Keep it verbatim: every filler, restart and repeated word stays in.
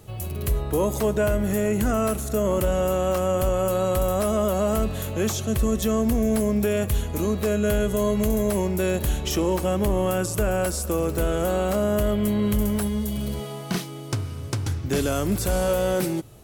با خودم هی حرف دارم، عشق تو جا مونده رو دل وامونده، شوقمو از دست دادم. دلم تن